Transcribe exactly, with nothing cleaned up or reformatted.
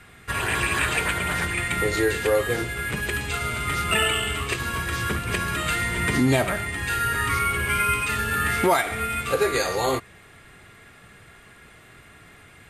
Is yours broken? Never. What? I think you got long.